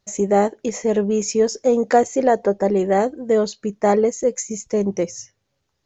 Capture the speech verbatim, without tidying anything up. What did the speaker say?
capacidad y servicios en casi la totalidad de hospitales existentes.